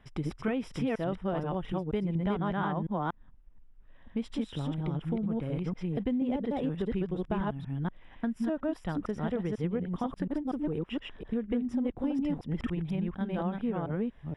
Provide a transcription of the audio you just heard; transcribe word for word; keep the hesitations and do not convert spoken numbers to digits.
disgraced himself by what has been and done now. Mister Sly in former days had been the editor of the People's Banner, and circumstances had arisen in consequence of which there had been some acquaintance between him and our hero,